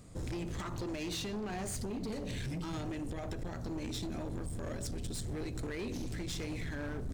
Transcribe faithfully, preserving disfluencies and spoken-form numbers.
the proclamation last week, um, and brought the proclamation over for us, which was really great. We appreciate her